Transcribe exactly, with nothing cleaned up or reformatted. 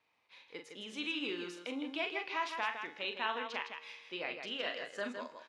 It's easy to use, and you get your cash back through PayPal or check. The idea is simple.